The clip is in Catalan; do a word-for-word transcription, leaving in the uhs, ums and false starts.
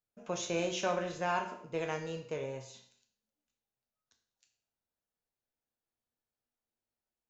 posseeix obres d'art de gran interès.